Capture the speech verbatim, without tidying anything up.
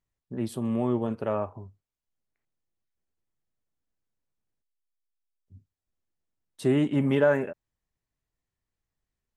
Le hizo muy buen trabajo. Sí, y mira,